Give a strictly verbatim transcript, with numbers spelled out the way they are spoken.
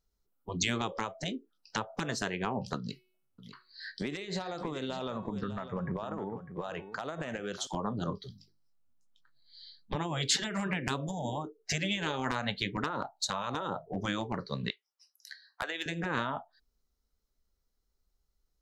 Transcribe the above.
ఉద్యోగ ప్రాప్తి తప్పనిసరిగా ఉంటుంది. విదేశాలకు వెళ్ళాలనుకుంటున్నటువంటి వారు వారి కళ నెరవేర్చుకోవడం జరుగుతుంది. మనం ఇచ్చినటువంటి డబ్బు తిరిగి రావడానికి కూడా చాలా ఉపయోగపడుతుంది. అదేవిధంగా